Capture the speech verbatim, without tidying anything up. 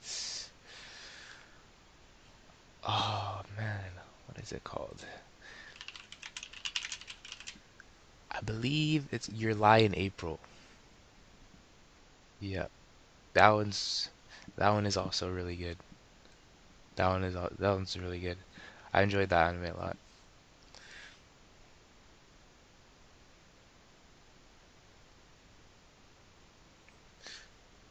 oh man, what is it called? I believe it's Your Lie in April. Yeah, that one's that one is also really good. That one is that one's really good. I enjoyed that anime a lot.